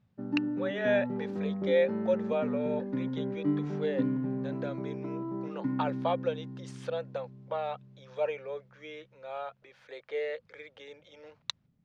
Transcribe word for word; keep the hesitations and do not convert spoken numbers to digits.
Moye mefleke Côte d'Ivoire lo rike jueto fue danda menu kuno alpha blani ti sran dan pa Ivoire lo jue nga mefleke rigen inu.